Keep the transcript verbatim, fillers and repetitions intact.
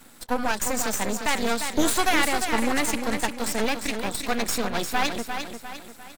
como accesos sanitarios, uso de áreas comunes y contactos eléctricos, conexión Wi-Fi.